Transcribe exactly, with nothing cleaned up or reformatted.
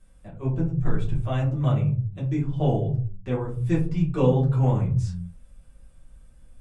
and opened the purse to find the money, and behold, there were fifty gold coins.